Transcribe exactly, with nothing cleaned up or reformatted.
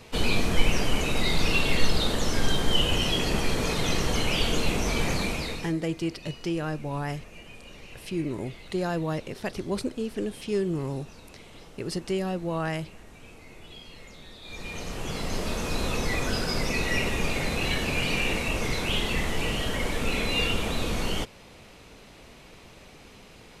And they did a D I Y funeral. D I Y, in fact, it wasn't even a funeral. It was a D I Y